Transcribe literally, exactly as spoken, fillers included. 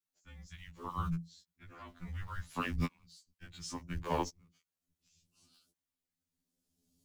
things that you've heard, and how can we reframe those into something positive?